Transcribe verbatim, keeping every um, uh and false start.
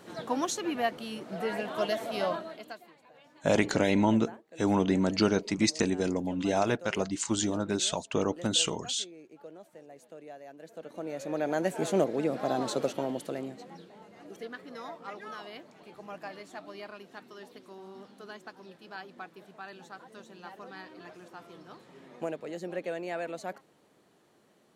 ¿Cómo se vive aquí desde el colegio estas fiestas? Eric Raymond è uno dei maggiori attivisti a livello mondiale per la diffusione del software open source. Conocen la historia de Andrés Torrejón y de Simón Hernández y es un orgullo para nosotros como mostoleños. ¿Usted imaginó alguna vez que como alcaldesa podía realizar todo este co toda esta comitiva y participar en los actos en la forma en la que lo está haciendo? Bueno, pues yo siempre que venía a ver los actos